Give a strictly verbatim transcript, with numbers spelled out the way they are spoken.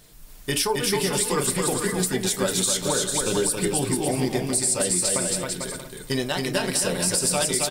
It shortly it became a sport of people previously described as squares, that is, people who only did what society expected. In an academic setting, society